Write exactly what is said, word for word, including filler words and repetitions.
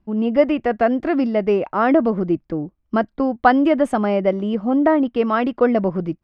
ನಿಗದಿತ ತಂತ್ರವಿಲ್ಲದೆ ಆಡಬಹುದಿತ್ತು ಮತ್ತು ಪಂದ್ಯದ ಸಮಯದಲ್ಲಿ ಹೊಂದಾಣಿಕೆ ಮಾಡಿಕೊಳ್ಳಬಹುದಿತ್ತು.